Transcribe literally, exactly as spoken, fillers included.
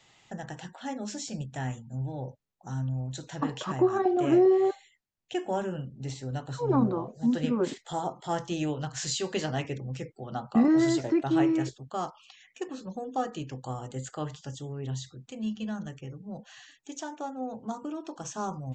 なんか宅配のお寿司みたいのを、あの、ちょっと食べるあ、機会があっ宅配の、へて、え、結構あるんですよ。なんかその、そうなんだ。本当に面白い。パ、パーティー用、なんか寿司桶じゃないけども結構なんかお寿司ええ、素がいっぱい入ったやつ敵。とか、結構そのホームパーティーとかで使う人たち多いらしくって人気なんだけれども、で、ちゃんとあの、マグロとかサーモン